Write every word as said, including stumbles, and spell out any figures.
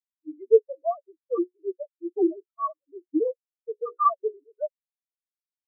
Jesus, the Lord is so good that people will come and feel that you're not really good.